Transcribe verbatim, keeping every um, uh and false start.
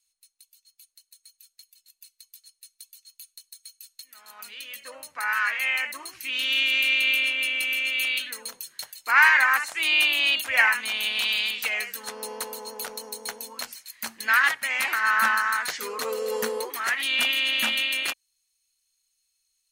Nome do Pai e do Filho, para sempre, amém. Jesus na terra chorou Maria.